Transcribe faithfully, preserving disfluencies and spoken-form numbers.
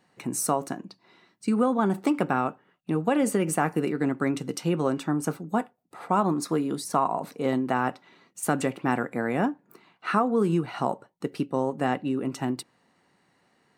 consultant. So you will want to think about, you know, what is it exactly that you're going to bring to the table in terms of what problems will you solve in that subject matter area? How will you help the people that you intend to?